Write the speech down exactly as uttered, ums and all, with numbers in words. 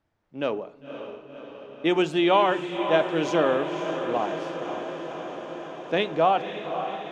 Noah. It was the ark that preserved life. Thank God